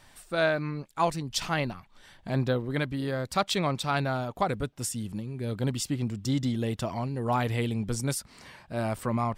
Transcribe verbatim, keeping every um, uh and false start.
um, out in China. And uh, we're going to be uh, touching on China quite a bit this evening. We're going to be speaking to Didi later on, ride-hailing business uh, from out